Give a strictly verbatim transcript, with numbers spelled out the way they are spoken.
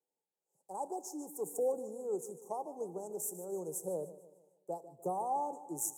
And I bet you for forty years, he probably ran the scenario in his head that God is